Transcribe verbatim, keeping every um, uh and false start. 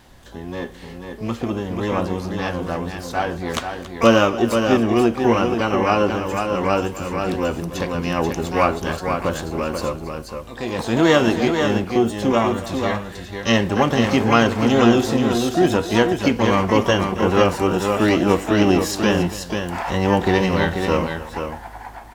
And that, and that, most people didn't realize it was an animal that was inside of here. But uh, it's but, uh, been really cool, and I've gotten a lot of interest, a lot of interesting people have been checking me out with this watch and asking questions about it. So, okay, guys, so here we have the, here we have it includes two outlets here. And the one thing to keep in mind is when you're loosening the screws up, you have to keep them on both ends because else it'll just free, it'll freely spin, and you won't get anywhere. So.